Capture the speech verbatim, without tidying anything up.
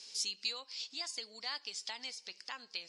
y asegura que están expectantes